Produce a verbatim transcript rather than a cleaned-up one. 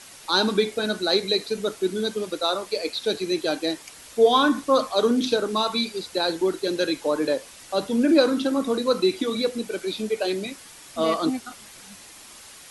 I am a big fan of live lecture, पर फिर भी मैं तुम्हें बता रहा हूँ कि एक्स्ट्रा चीज़ें क्या क्या हैं। क्वांट फॉर अरुण शर्मा भी इस डैशबोर्ड के अंदर रिकॉर्डेड है। uh, तुमने भी अरुण शर्मा थोड़ी बहुत देखी होगी अपनी प्रिपरेशन के टाइम में। uh,